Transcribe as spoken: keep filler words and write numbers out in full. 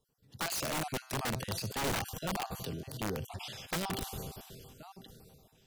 tässä elämäntilanteessa tehdään evankeliumin työtä.